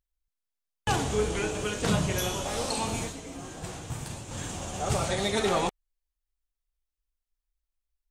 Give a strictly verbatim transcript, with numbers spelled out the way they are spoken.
Gulat na gulat siya lang. Kilala ko tayo. Pamanggi kasi. Tama, technically, mama.